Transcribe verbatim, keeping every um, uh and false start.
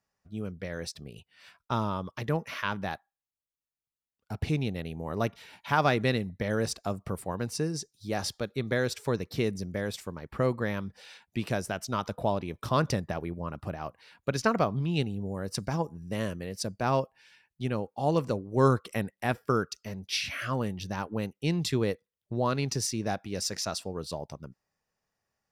You embarrassed me. Um, I don't have that opinion anymore. Like, have I been embarrassed of performances? Yes, but embarrassed for the kids, embarrassed for my program, because that's not the quality of content that we want to put out. But it's not about me anymore. It's about them. And it's about, you know, all of the work and effort and challenge that went into it, wanting to see that be a successful result on them.